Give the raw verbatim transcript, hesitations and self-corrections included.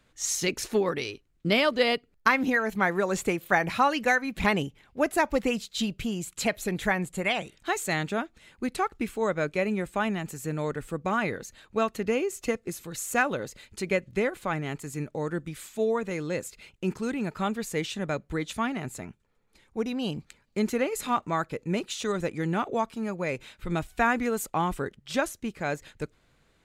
six forty. Nailed it. I'm here with my real estate friend, Holly Garvey-Penny. What's up with H G P's tips and trends today? Hi, Sandra. We talked before about getting your finances in order for buyers. Well, today's tip is for sellers to get their finances in order before they list, including a conversation about bridge financing. What do you mean? In today's hot market, make sure that you're not walking away from a fabulous offer just because the